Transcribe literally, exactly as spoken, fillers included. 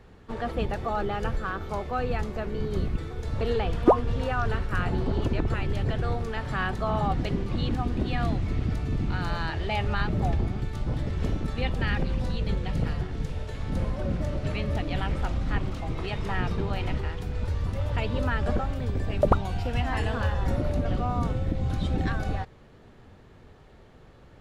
เกษตรกรแล้วนะคะเขาก็ยังจะมีเป็นแหล่งท่องเที่ยวนะคะนี้เดี๋ยวพายเรือกระด้งนะคะก็เป็นที่ท่องเที่ยวแลนด์มาร์คของเวียดนามอีกที่หนึ่งนะคะเป็นสัญลักษณ์สำคัญของเวียดนามด้วยนะคะใครที่มาก็ต้องหนึ่งใส่หมวกใช่ไหมคะแล้วก็ชุดอาวยา